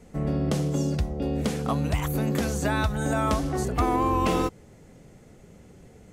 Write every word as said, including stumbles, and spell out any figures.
I'm laughing 'cause I've lost all